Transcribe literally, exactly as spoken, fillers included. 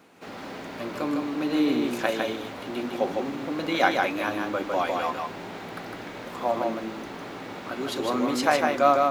มันก็ไม่ได้ใครจริงๆผมผมไม่ได้อยากจ่ายงานบ่อยๆหรอกพอมันมันรู้สึกว่าไม่ใช่มันก็